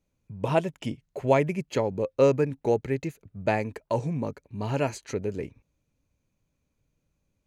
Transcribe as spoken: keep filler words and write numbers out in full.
ꯚꯥꯔꯠꯀꯤ ꯈ꯭ꯋꯥꯏꯗꯒꯤ ꯆꯥꯎꯕ ꯑꯔꯕꯥꯟ ꯀꯣꯑꯣꯄꯔꯦꯇꯤꯚ ꯕꯦꯡꯛ ꯑꯍꯨꯝꯃꯛ ꯃꯍꯥꯔꯥꯁꯇ꯭ꯔꯗ ꯂꯩ꯫